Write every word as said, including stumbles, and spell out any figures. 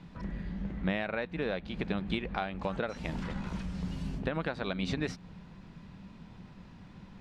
Me retiro de aquí que tengo que ir a encontrar gente. Tenemos que hacer la misión de